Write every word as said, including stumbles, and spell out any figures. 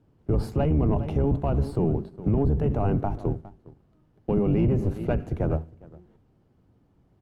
Your slain were not killed by the sword, nor did they die in battle. All your leaders have fled together.